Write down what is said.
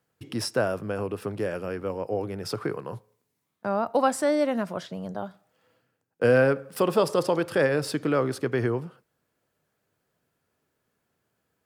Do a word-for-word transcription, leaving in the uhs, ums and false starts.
i stäv med hur det fungerar i våra organisationer. Ja, och vad säger den här forskningen då? Eh, för det första så har vi tre psykologiska behov.